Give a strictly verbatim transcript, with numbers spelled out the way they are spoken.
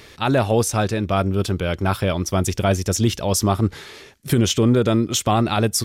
alle Haushalte in Baden-Württemberg nachher um zwanzig Uhr dreißig das Licht ausmachen für eine Stunde, dann sparen alle